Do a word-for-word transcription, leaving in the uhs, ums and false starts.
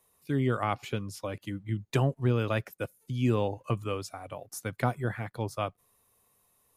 through your options, like you you don't really like the feel of those adults. They've got your hackles up.